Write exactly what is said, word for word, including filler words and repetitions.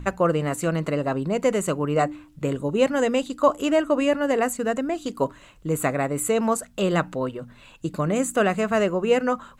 la coordinación entre el Gabinete de Seguridad del Gobierno de México y del Gobierno de la Ciudad de México. Les agradecemos el apoyo. Y con esto, la jefa de gobierno